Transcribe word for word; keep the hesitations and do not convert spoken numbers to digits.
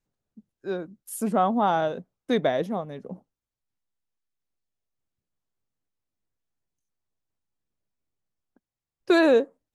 呃四川话对白上那种。对